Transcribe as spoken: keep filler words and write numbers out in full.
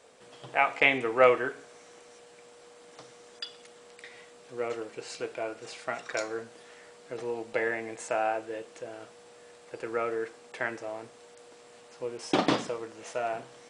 Out came the rotor. The rotor will just slip out of this front cover. There's a little bearing inside that uh, that the rotor turns on. So we'll just set this over to the side.